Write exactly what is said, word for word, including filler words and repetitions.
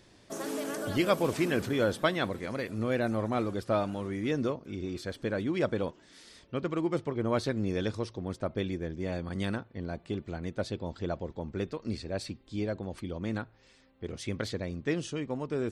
Llega por fin el frío a España, porque, hombre, no era normal lo que estábamos viviendo y se espera lluvia, pero no te preocupes porque no va a ser ni de lejos como esta peli del día de mañana, en la que el planeta se congela por completo, ni será siquiera como Filomena, pero siempre será intenso y, como te decía,